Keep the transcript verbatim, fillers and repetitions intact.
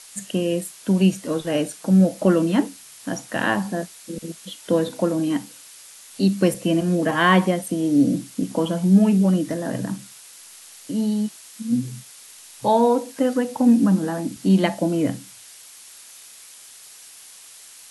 que es turista, o sea, es como colonial, las casas, y, pues, todo es colonial. Y pues tiene murallas y, y cosas muy bonitas, la verdad. Y o te recom- bueno, la, y la comida.